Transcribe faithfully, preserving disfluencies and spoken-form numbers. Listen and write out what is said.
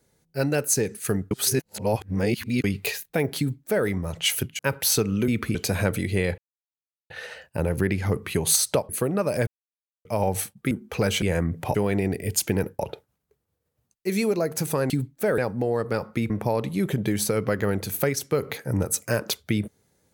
And that's it from Maybe Week. Thank you very much for absolutely to have you here. And I really hope you'll stop for another episode of Be Pleasure P M Pod. Joining, it's been an odd. If you would like to find you very out more about B P M Pod, you can do so by going to Facebook, and that's at B P M